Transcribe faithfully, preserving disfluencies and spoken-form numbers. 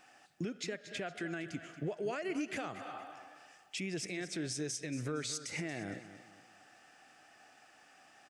Luke chapter nineteen. Why did he come? Jesus answers this in verse ten.